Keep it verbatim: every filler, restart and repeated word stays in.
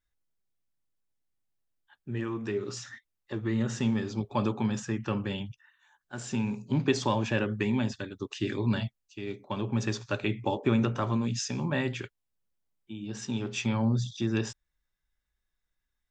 Meu Deus, é bem assim mesmo. Quando eu comecei também, assim, um pessoal já era bem mais velho do que eu, né? Que quando eu comecei a escutar K-pop, eu ainda estava no ensino médio. E assim, eu tinha uns dezesseis.